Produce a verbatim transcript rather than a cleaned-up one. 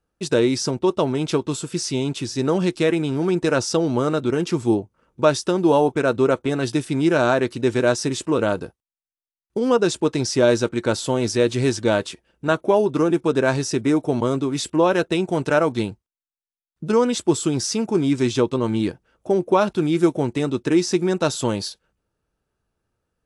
da A I são totalmente autossuficientes e não requerem nenhuma interação humana durante o voo, bastando ao operador apenas definir a área que deverá ser explorada. Uma das potenciais aplicações é a de resgate, na qual o drone poderá receber o comando "explore até encontrar alguém". Drones possuem cinco níveis de autonomia, com o quarto nível contendo três segmentações.